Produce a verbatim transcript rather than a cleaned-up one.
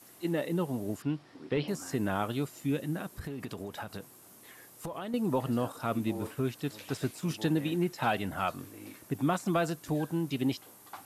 in Erinnerung rufen, welches Szenario für Ende April gedroht hatte. Vor einigen Wochen noch haben wir befürchtet, dass wir Zustände wie in Italien haben, mit massenweise Toten, die wir nicht